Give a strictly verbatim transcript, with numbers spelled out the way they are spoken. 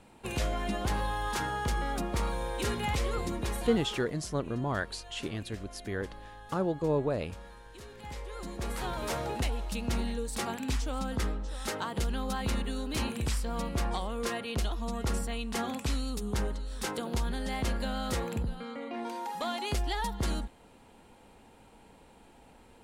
"Finished your insolent remarks," she answered with spirit. "I will go away." Making me lose control. I don't know why you do me so. Already know this ain't no good. Don't wanna let it go.